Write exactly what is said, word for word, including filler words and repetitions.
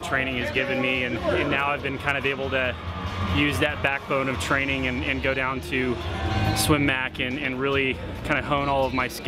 training has given me, and, and now I've been kind of able to use that backbone of training and, and go down to SwimMac and, and really kind of hone all of my skills.